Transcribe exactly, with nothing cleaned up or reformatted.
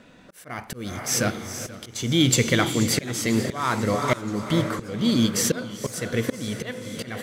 fratto X, che ci dice che la funzione se in quadro è uno piccolo di X, o se preferite, che la